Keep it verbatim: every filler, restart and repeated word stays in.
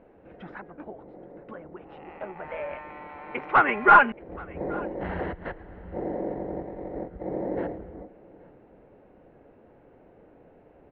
Just have reports. The Blair Witch is over there. It's coming! Run! It's coming! Run!